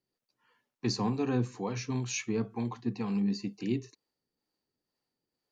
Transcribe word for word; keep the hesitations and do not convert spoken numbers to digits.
Besondere Forschungsschwerpunkte der Universität